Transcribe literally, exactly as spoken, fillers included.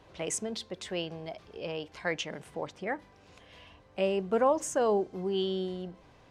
placement between a third year and fourth year. Uh, but also we